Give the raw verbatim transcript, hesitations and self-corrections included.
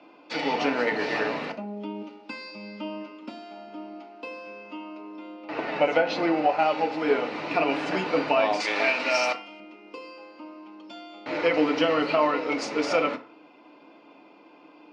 Simple generator here. But eventually we'll have hopefully a kind of a fleet of bikes oh, and uh, able to generate power instead of